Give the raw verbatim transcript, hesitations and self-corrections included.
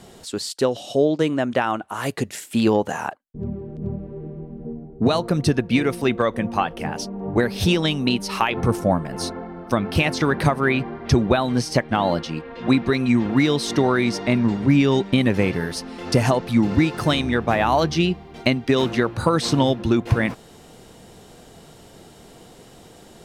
This was still holding them down. I could feel that. Welcome to the Beautifully Broken podcast, where healing meets high performance. From cancer recovery to wellness technology, we bring you real stories and real innovators to help you reclaim your biology and build your personal blueprint.